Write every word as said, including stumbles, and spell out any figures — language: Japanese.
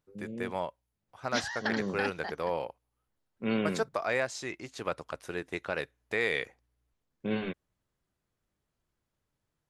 言っても話しかけてくれるんだけど、うまあ、ちょっん。と怪しい市場とか連れて行かれて、うん。